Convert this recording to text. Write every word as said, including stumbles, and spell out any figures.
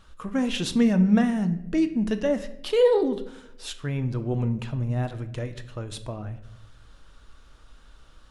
"Gracious me, a man, beaten to death, killed!" screamed a woman coming out of a gate close by.